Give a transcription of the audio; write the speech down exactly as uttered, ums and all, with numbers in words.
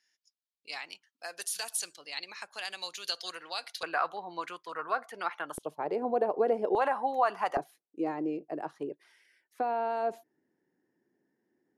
يعني بس ذات سمبل، يعني ما حكون أنا موجودة طول الوقت ولا أبوهم موجود طول الوقت إنه إحنا نصرف عليهم، ولا ولا ولا هو الهدف يعني الأخير. ف